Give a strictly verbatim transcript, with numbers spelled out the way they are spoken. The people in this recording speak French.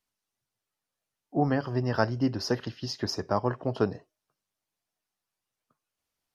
Omer vénéra l'idée de sacrifice que ces paroles contenaient.